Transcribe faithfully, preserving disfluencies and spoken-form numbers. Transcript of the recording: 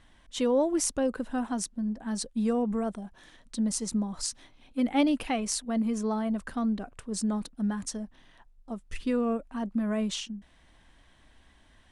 She always spoke of her husband as your brother to Missus Moss, in any case when his line of conduct was not a matter of pure admiration.